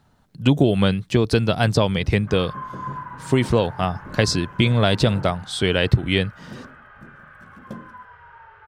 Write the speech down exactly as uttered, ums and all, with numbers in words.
如果我们就真的按照每天的 free flow 啊，开始兵来将挡，水来土掩。